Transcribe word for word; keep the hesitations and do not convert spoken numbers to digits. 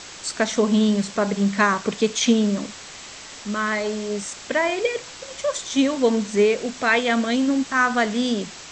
os cachorrinhos para brincar, porque tinham. Mas para ele era muito hostil, vamos dizer. O pai e a mãe não estavam ali